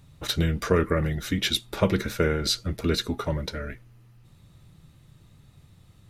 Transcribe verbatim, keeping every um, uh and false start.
Afternoon programming features public affairs and political commentary.